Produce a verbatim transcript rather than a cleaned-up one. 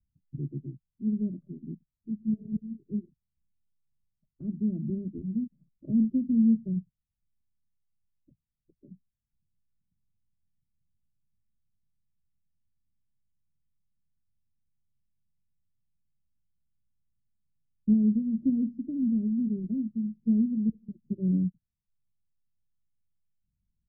आधे आधे हो जाएगा। और क्या चाहिए था? फ्लाइट से तो हम जा ही नहीं रहे ना, हम फ्लाइट